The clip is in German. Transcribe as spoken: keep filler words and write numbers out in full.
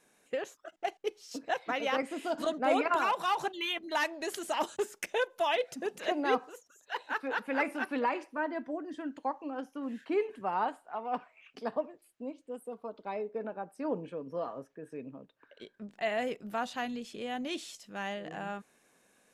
hilfreich. Weil ja, so, so ein Boot ja. braucht auch ein Leben lang, bis es ausgebeutet genau. ist. Vielleicht, so, vielleicht war der Boden schon trocken, als du ein Kind warst, aber ich glaube jetzt nicht, dass er vor drei Generationen schon so ausgesehen hat. Äh, wahrscheinlich eher nicht, weil ja. äh,